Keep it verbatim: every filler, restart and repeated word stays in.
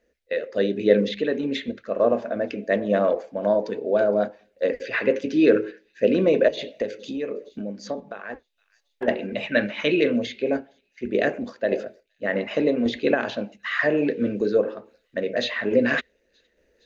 آآ طيب هي المشكلة دي مش متكررة في أماكن تانية أو في مناطق و، و، آآ في حاجات كتير، فليه ما يبقاش التفكير منصب على إن إحنا نحل المشكلة في بيئات مختلفة، يعني نحل المشكلة عشان تتحل من جذورها، ما نبقاش حلينها